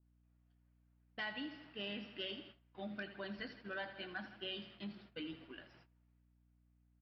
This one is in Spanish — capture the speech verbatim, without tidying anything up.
Davis, que es gay, con frecuencia explora temas gays en sus películas.